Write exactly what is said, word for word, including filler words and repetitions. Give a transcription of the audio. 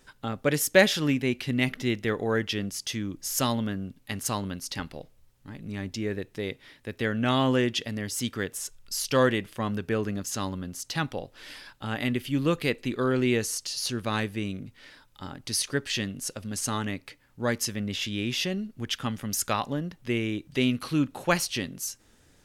Uh, but especially they connected their origins to Solomon and Solomon's temple, right? And the idea that they that their knowledge and their secrets started from the building of Solomon's temple. Uh, and if you look at the earliest surviving uh, descriptions of Masonic rites of initiation, which come from Scotland, they they include questions